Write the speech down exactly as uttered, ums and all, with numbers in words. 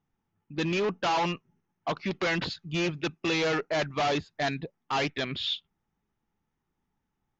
The new town occupants give the player advice and items.